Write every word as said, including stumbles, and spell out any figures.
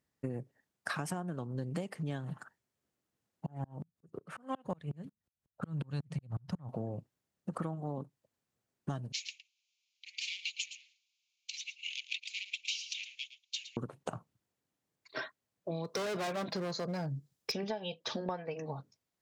그 가사는 없는데 그냥 어 흥얼거리는 그런 노래도 되게 많더라고. 그런 거 난 모르겠다. 어 너의 말만 들어서는 굉장히 정반대인 것 같아.